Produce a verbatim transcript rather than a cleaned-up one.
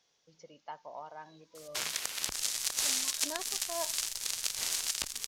cerita ke orang gitu loh. Kenapa Kak?